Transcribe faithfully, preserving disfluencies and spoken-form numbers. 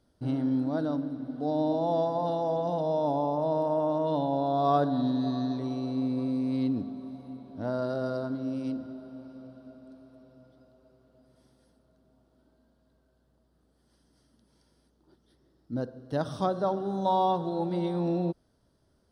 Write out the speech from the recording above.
ولا الضالين آمين. ما اتخذ الله من